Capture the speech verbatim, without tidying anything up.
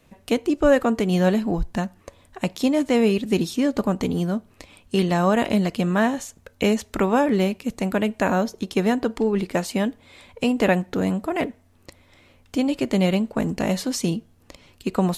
qué tipo de contenido les gusta, a quiénes debe ir dirigido tu contenido y la hora en la que más es probable que estén conectados y que vean tu publicación e interactúen con él. Tienes que tener en cuenta, eso sí, que como